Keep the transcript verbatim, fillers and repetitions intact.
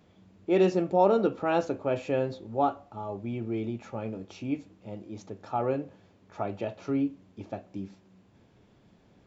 it is important to press the questions what are we really trying to achieve and is the current trajectory effective